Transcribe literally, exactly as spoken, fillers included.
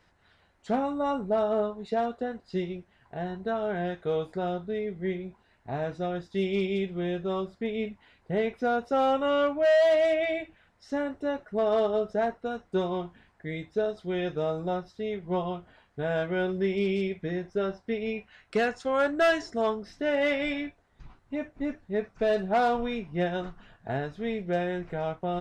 Tra la la, we shout and sing, and our echoes loudly ring, as our steed with all speed takes us on our way. Santa Claus at the door greets us with a lusty roar, merrily bids us be guests for a nice long stay. Hip, hip, hip, and how we yell as we red carpet